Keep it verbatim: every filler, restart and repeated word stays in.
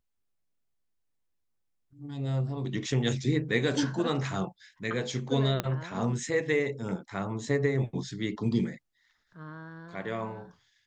그러면은 한 육십 년 뒤에 내가 죽고 난 다음, 내가 죽고 죽고 난 난 다음 다음. 세대, 어, 다음 세대의 모습이 궁금해. 가령 아,